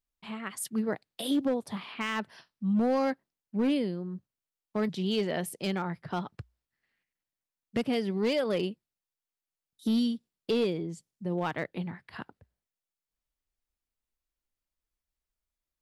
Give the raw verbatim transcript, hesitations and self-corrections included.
past, we were able to have more room for Jesus in our cup. Because really, he is the water in our cup.